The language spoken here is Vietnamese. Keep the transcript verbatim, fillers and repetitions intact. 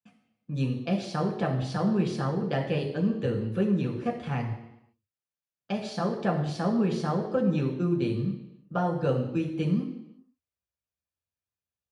Nhưng S sáu sáu sáu đã gây ấn tượng với nhiều khách hàng. S sáu sáu sáu có nhiều ưu điểm, bao gồm uy tín,